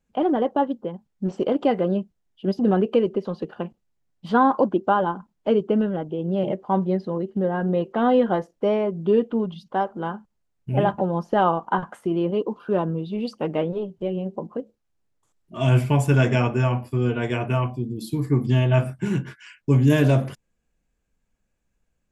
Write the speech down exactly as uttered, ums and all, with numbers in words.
Elle n'allait pas vite, hein, mais c'est elle qui a gagné. Je me suis demandé quel était son secret. Genre, au départ, là, elle était même la dernière. Elle prend bien son rythme, là. Mais quand il restait deux tours du stade, là, elle a Mhm. commencé à à accélérer au fur et à mesure jusqu'à gagner. J'ai rien compris. Ah, je pense qu'elle a gardé un peu, elle a gardé un peu de souffle, ou bien elle a, ou bien elle a